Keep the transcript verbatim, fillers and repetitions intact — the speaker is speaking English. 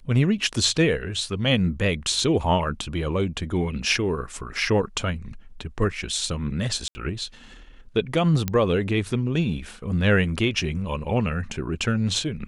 When he reached the stairs, the men begged so hard to be allowed to go on shore for a short time to purchase some necessaries that Gun's brother gave them leave on their engaging on honour to return soon.